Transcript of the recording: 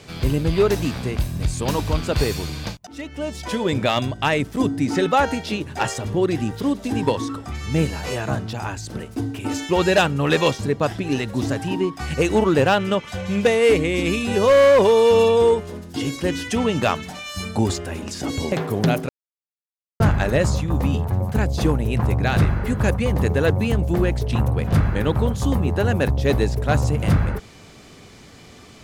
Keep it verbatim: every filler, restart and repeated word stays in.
e le migliori ditte ne sono consapevoli. Chiclets Chewing Gum ha i frutti selvatici a sapori di frutti di bosco, mela e arancia aspre che esploderanno le vostre papille gustative e urleranno Beh-oh! Chiclets Chewing Gum, gusta il sapore. Ecco un'altra all'S U V, trazione integrale più capiente della B M W X cinque, meno consumi della Mercedes classe M.